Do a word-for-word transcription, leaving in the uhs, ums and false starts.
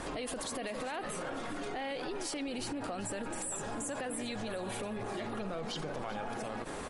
już od czterech lat i dzisiaj mieliśmy koncert z okazji jubileuszu. Jak wyglądały przygotowania do całego?